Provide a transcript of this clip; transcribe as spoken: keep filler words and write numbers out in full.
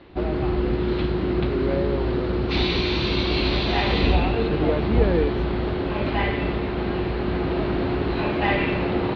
So the idea is